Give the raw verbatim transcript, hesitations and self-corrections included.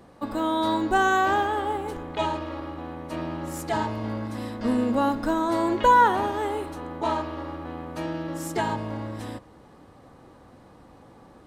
Walk on by, walk, stop, walk on by, walk, stop.